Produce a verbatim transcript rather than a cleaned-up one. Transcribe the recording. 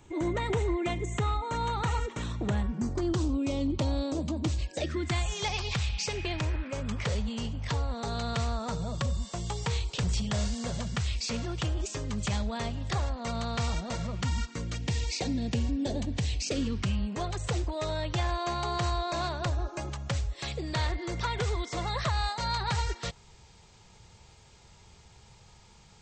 雾霾污染的松，万鬼无人等，再苦再累，身边无人可依靠。天气冷了，谁又提醒加外套？伤了病了，谁又给我送过药？难怕入错行。